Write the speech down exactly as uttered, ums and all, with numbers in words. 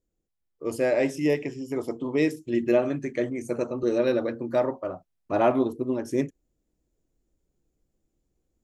O sea, ahí sí hay que ser sincero. O sea, tú ves literalmente que alguien está tratando de darle la vuelta a un carro para pararlo después de un accidente.